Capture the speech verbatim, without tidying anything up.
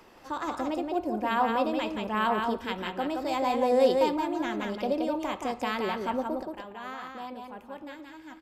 เขาอาจจะไม่ได้พูดถึงเราไม่ได้หมายถึงเราที่ผ่านมาก็ไม่เคยอะไรเลยแต่เมื่อไม่นานมานี้ก็ได้มีโอกาสเจอกันและเขามาพูดกับเราว่าแม่หนูขอโทษนะ